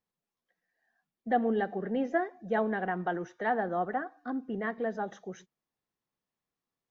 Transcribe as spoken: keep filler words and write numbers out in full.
Damunt la cornisa hi ha una gran balustrada d'obra amb pinacles als costats.